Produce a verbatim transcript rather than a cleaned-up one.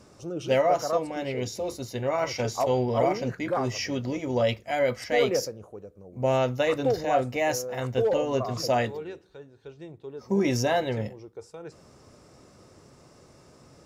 There are so many resources in Russia, so Russian people should live like Arab sheikhs, but they don't have gas and the toilet inside. Who is enemy?